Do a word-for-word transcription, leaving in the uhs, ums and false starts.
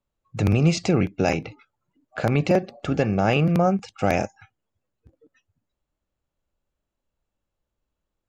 The minister replied, "Committed to the nine-month trial."